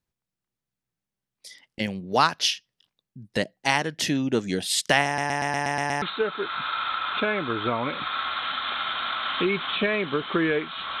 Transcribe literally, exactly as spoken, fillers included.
and watch the attitude of your staff. Separate chambers on it. Each chamber creates